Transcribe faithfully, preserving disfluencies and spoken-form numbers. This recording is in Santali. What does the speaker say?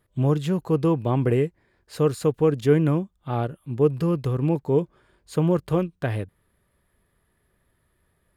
ᱢᱳᱨᱡᱚ ᱠᱚᱫᱚ ᱵᱟᱸᱵᱬᱮ, ᱥᱳᱨᱥᱳᱯᱳᱨ ᱡᱳᱭᱱᱚ ᱟᱨ ᱵᱳᱫᱽᱫᱷᱚ ᱫᱷᱚᱨᱚᱢ ᱠᱚ ᱥᱚᱢᱚᱨᱛᱷᱚᱱ ᱛᱟᱦᱮᱸᱫ ᱾